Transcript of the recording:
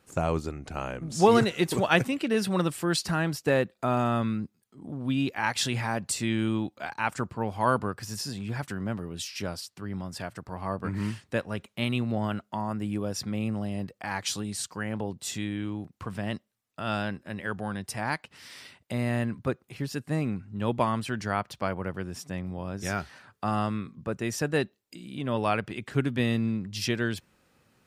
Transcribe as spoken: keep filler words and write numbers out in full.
thousand times. Well, and it's I think it is one of the first times that um, we actually had to, after Pearl Harbor, because this is, you have to remember, it was just three months after Pearl Harbor, mm-hmm. that like anyone on the U S mainland actually scrambled to prevent uh, an airborne attack. And but here's the thing, no bombs were dropped by whatever this thing was. Yeah. Um, but they said that, you know, a lot of it could have been jitters